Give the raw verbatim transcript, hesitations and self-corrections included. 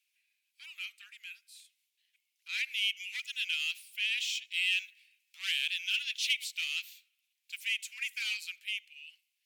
I don't know, thirty minutes. I need more than enough fish and bread and none of the cheap stuff to feed twenty thousand people